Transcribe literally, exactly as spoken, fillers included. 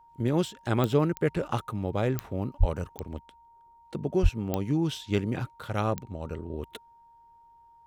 مےٚ اوس ایمیزان پیٹھٕ اکھ موبایل فون آرڈر کوٚرمت تہٕ بہٕ گوس مایوس ییٚلہ مےٚ اکھ خراب ماڈل ووت۔